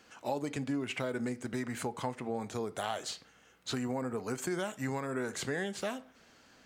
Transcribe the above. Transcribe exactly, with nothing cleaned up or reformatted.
all they can do is try to make the baby feel comfortable until it dies. So you want her to live through that? You want her to experience that?